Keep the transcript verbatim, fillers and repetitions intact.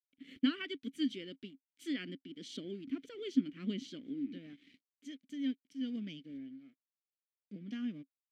然后他就不自觉的比自然的比的手语，他不知道为什么他会手语。对啊，这这就这就问每个人了，我们大家有没有